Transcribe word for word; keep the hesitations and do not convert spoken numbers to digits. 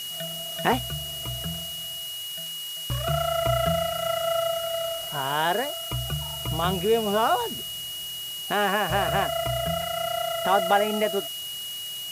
Eh? Are? මං කිව්වේ මොනවද? හා හා හා හා. තවත් බලෙන් ඉන්නතුත්